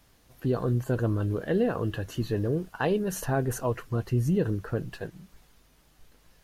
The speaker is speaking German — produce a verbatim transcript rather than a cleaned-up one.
wir unsere manuelle Untertitelung eines Tages automatisieren könnten.